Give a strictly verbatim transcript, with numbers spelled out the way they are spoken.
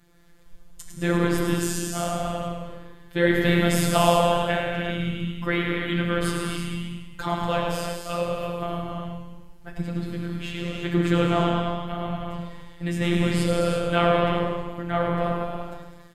There was this uh, very famous scholar at the Great University complex of, um, I think it was Vikram Shila, Vikram Shila, um, and his name was uh, Naropa, or Naropa.